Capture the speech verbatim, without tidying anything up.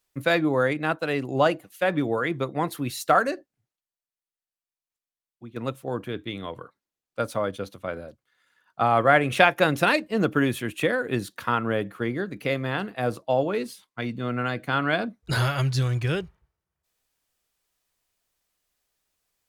in February. Not that I like February, but once we start it, we can look forward to it being over. That's how I justify that. Uh, riding shotgun tonight in the producer's chair is Conrad Krieger, the K-Man, as always. How you doing tonight, Conrad? Uh, I'm doing good.